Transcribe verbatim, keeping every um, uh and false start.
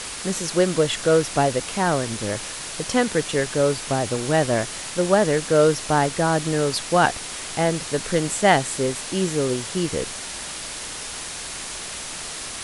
Missus Wimbush goes by the calendar. The temperature goes by the weather. The weather goes by God knows what, and the princess is easily heated.